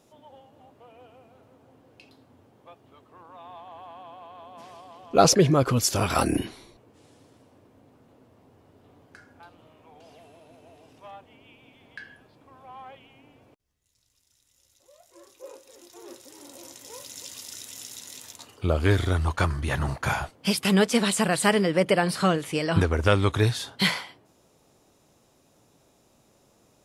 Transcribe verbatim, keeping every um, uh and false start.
Lass mich mal kurz da ran. La guerra no cambia nunca. Esta noche vas a arrasar en el Veterans Hall, cielo. ¿De verdad lo crees?